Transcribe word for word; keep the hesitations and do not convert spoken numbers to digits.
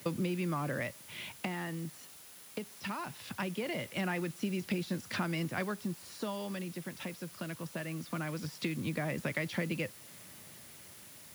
maybe moderate. And it's tough. I get it. And I would see these patients come in. I worked in so many different types of clinical settings when I was a student, you guys. Like I tried to get